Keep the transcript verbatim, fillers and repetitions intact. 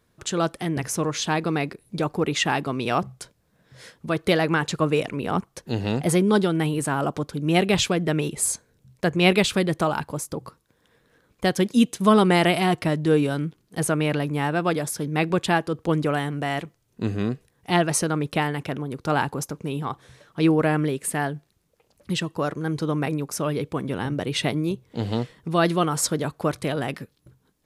kapcsolat ennek szorossága meg gyakorisága miatt, vagy tényleg már csak a vér miatt. Uh-huh. Ez egy nagyon nehéz állapot, hogy mérges vagy, de mész. Tehát mérges vagy, de találkoztok. Tehát, hogy itt valamerre el kell dőljön ez a mérleg nyelve, vagy az, hogy megbocsátod, pongyola ember, uh-huh. elveszed, ami kell neked, mondjuk találkoztok néha, ha jóra emlékszel, és akkor nem tudom, megnyugszol, hogy egy pongyola ember is ennyi. Uh-huh. Vagy van az, hogy akkor tényleg